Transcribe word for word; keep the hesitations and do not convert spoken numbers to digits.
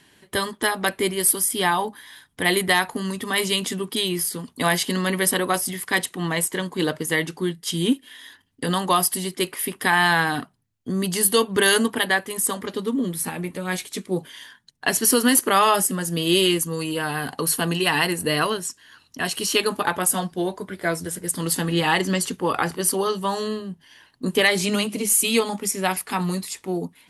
tanta bateria social pra lidar com muito mais gente do que isso. Eu acho que no meu aniversário eu gosto de ficar, tipo, mais tranquila, apesar de curtir. Eu não gosto de ter que ficar me desdobrando pra dar atenção pra todo mundo, sabe? Então eu acho que, tipo, as pessoas mais próximas mesmo e a- os familiares delas, eu acho que chegam a passar um pouco por causa dessa questão dos familiares, mas, tipo, as pessoas vão interagindo entre si, eu não precisar ficar muito, tipo.